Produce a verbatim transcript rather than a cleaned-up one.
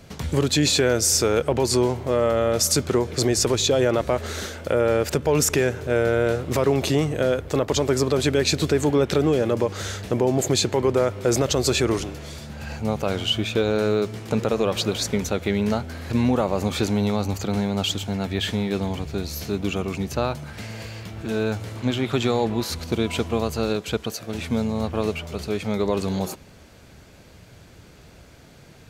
Wróciliście z obozu z Cypru, z miejscowości Ayia Napa, w te polskie warunki. To na początek zapytam Ciebie, jak się tutaj w ogóle trenuje, no bo, no bo umówmy się, pogoda znacząco się różni. No tak, rzeczywiście temperatura przede wszystkim całkiem inna. Murawa znów się zmieniła, znów trenujemy na sztucznej nawierzchni, wiadomo, że to jest duża różnica. Jeżeli chodzi o obóz, który przepracowaliśmy, no naprawdę przepracowaliśmy go bardzo mocno.